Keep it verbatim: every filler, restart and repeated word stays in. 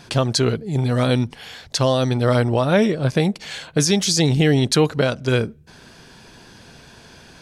come to it in their own time, in their own way, I think. It's interesting hearing you talk about the